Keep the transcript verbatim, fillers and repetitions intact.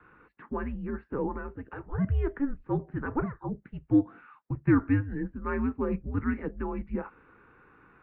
twenty years old. I was like, I want to be a consultant. I want to help people with their business. And I was like, literally had no idea